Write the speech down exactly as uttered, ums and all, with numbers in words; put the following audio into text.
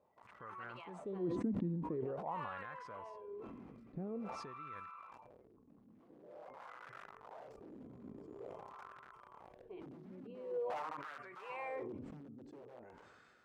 Program is restricted in favor of online access. Town, city, and... Review, here.